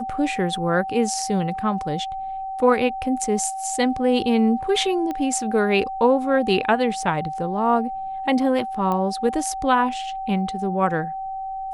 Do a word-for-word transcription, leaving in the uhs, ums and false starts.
The pusher's work is soon accomplished, for it consists simply in pushing the piece of gurry over the other side of the log until it falls with a splash into the water.